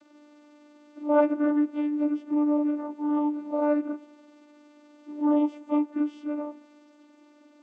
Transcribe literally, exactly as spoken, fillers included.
Let's focus it up.